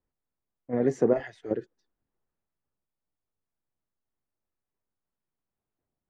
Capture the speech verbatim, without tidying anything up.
انا لسه باحث وعرفت.